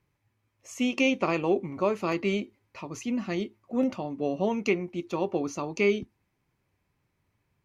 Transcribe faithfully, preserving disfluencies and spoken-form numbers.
司機大佬唔該快啲，頭先喺觀塘禾康徑跌左部手機